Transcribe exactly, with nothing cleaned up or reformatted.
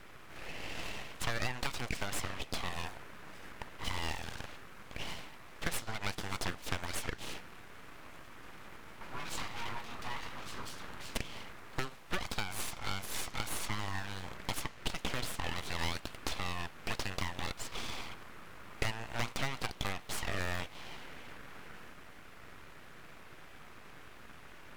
So in getting closer to, um, first of all, making it for myself. What is it that you do for yourself? Well, what it is, is, is, um, it's a precursor, if you like, to breaking down walls. In one target groups, or